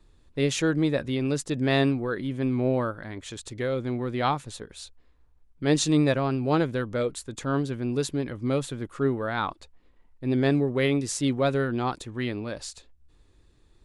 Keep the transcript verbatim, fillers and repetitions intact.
They assured me that the enlisted men were even more anxious to go than were the officers, mentioning that on one of their boats the terms of enlistment of most of the crew were out, and the men were waiting to see whether or not to re-enlist.